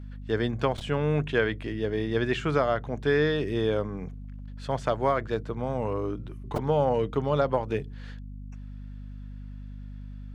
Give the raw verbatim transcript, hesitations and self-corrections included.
il y avait une tension, qu'il y avait, il y avait, il y avait des choses à raconter et euh, sans savoir exactement euh, comment, comment l'aborder.